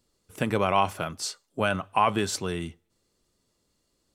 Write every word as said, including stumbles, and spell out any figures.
think about offense when obviously